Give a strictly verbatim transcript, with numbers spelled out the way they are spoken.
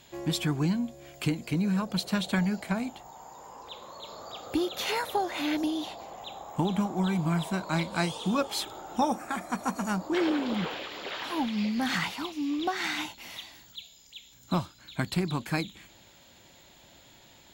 Mister Wind, can, can you help us test our new kite? Be careful, Hammy. Oh, don't worry, Martha. I, I, whoops. Oh, ha, ha, ha, ha. Oh, my, oh, my. Oh, our table kite